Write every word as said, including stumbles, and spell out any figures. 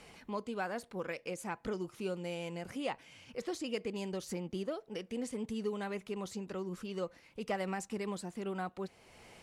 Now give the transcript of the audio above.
motivadas por esa producción de energía. ¿Esto sigue teniendo sentido? ¿Tiene sentido una vez que hemos introducido y que además queremos hacer una apuesta